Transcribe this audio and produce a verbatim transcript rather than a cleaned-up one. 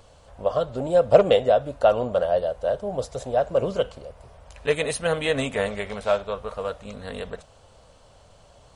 वहां दुनिया भर में जब भी कानून बनाया जाता है तो वो मुस्तस्नियात मरहूज रखी जाती है। लेकिन इसमें हम ये नहीं कहेंगे कि मिसाल के तौर पर खवातीन हैं या बच्चे